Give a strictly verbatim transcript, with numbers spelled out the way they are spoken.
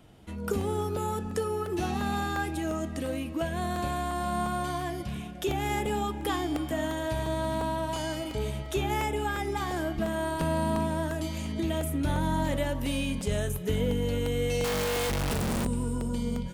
Como tú no hay otro igual, quiero cantar, quiero alabar las maravillas de